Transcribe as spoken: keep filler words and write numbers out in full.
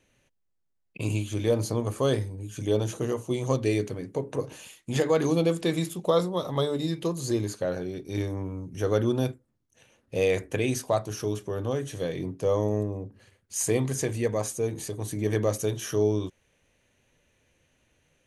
Henrique e Juliano, você nunca foi? Henrique e Juliano, acho que eu já fui em rodeio também. Pô, pô, em Jaguariúna eu devo ter visto quase uma- a maioria de todos eles, cara. E- e, Jaguariúna é três, quatro shows por noite, velho. Então, sempre você via bastante, você conseguia ver bastante shows